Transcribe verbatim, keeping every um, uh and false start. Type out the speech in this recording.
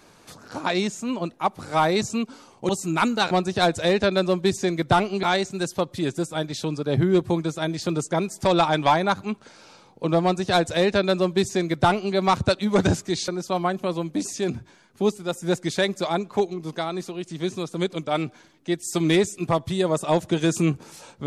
reißen und abreißen und auseinander man sich als Eltern dann so ein bisschen Gedanken reißen des Papiers. Das ist eigentlich schon so der Höhepunkt, das ist eigentlich schon das ganz Tolle an Weihnachten. Und wenn man sich als Eltern dann so ein bisschen Gedanken gemacht hat über das Geschenk, dann ist man manchmal so ein bisschen, wusste, dass sie das Geschenk so angucken, gar nicht so richtig wissen, was damit. Und dann geht's zum nächsten Papier, was aufgerissen wird.